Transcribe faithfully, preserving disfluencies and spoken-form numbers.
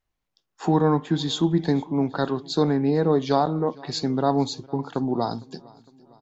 Furono chiusi subito in un carrozzone nero e giallo che sembrava un sepolcro ambulante.